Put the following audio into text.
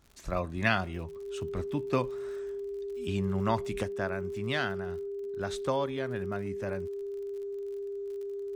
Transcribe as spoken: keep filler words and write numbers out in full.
straordinario, soprattutto in un'ottica tarantiniana, La storia nelle mani di Tarantino.